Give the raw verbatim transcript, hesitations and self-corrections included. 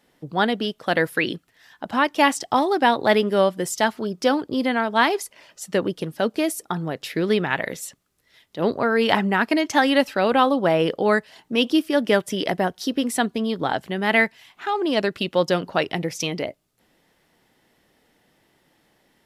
Wanna Be Clutter-Free, a podcast all about letting go of the stuff we don't need in our lives so that we can focus on what truly matters. Don't worry, I'm not going to tell you to throw it all away or make you feel guilty about keeping something you love, no matter how many other people don't quite understand it.